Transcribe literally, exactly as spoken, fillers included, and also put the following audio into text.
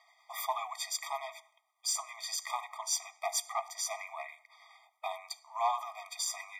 follow, which is kind of something which is kind of considered best practice anyway. And rather than just saying